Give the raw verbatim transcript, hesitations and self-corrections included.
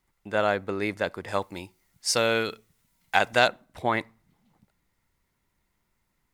that I believe that could help me. So at that point,